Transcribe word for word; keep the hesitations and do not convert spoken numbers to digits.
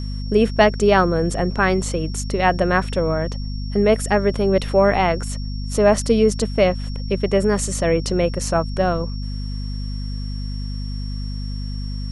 Leave back the almonds and pine seeds to add them afterward, and mix everything with four eggs, so as to use the fifth if it is necessary to make a soft dough.